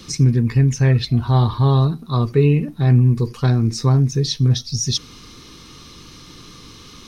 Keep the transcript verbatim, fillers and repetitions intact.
mit dem Kennzeichen H H A B hundertdreiundzwanzig möchte sich